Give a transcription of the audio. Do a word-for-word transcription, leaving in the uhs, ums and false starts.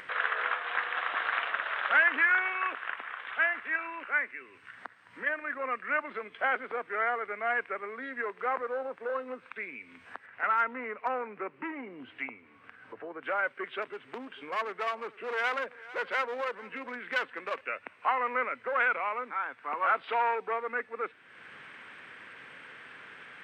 Thank you. Thank you. Thank you. Men, we're going to dribble some tasses up your alley tonight that'll leave your goblet overflowing with steam. And I mean on the beam steam. Before the jive picks up its boots and lollies down this trilly alley, let's have a word from Jubilee's guest conductor, Harlan Leonard. Go ahead, Harlan. Hi, fella. That's all, brother. Make with us.